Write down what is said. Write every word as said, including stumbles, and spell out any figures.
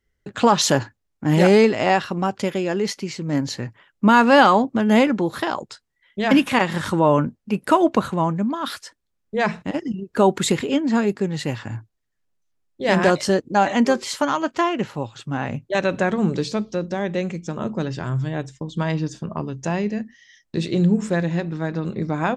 klasse. Een ja. heel erg materialistische mensen. Maar wel met een heleboel geld. Ja. En die krijgen gewoon, die kopen gewoon de macht. Ja. He, die kopen zich in, zou je kunnen zeggen. Ja, en, dat, uh, nou, en dat is van alle tijden volgens mij. Ja, dat, daarom. Dus dat, dat, daar denk ik dan ook wel eens aan. Van, ja, volgens mij is het van alle tijden. Dus in hoeverre hebben wij dan überhaupt